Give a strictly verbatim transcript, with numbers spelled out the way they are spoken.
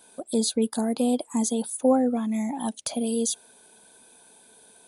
is regarded as a forerunner of today's